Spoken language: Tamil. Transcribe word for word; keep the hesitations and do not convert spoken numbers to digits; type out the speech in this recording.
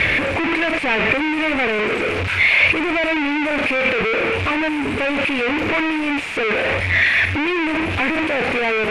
குற்றச்சாட்டு நிறைவடைந்தது. இதுவரை நீங்கள் கேட்டது அவன் வைத்தியம் பொன்னியின் செல்வன். மீண்டும் அடுத்த அத்தியாயம்